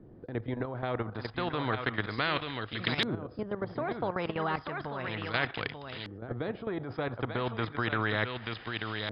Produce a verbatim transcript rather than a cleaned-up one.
And if you know how to distill them or figure them out, you can do this. He's a resourceful radioactive boy. Exactly. Eventually he decides to build this breeder reactor.